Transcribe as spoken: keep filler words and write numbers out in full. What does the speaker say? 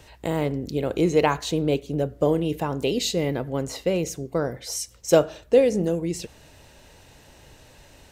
And, you know, is it actually making the bony foundation of one's face worse? So there is no research